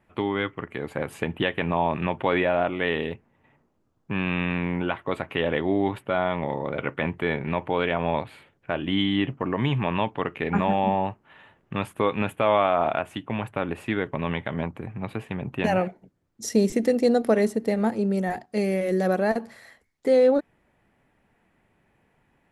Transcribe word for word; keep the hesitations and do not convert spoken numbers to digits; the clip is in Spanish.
tuve porque, o sea, sentía que no, no podía darle mm, las cosas que a ella le gustan o de repente no podríamos salir por lo mismo, ¿no? Porque Ajá. no, no, esto- no estaba así como establecido económicamente. No sé si me entiendes. Claro, sí, sí te entiendo por ese tema y mira, eh, la verdad, te voy